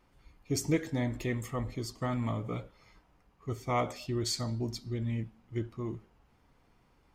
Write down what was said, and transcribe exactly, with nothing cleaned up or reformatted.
His nickname came from his grandmother, who thought he resembled Winnie the Pooh.